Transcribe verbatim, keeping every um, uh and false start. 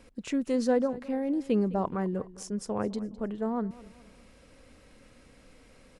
The truth is, I don't care anything about my looks, and so I didn't put it on.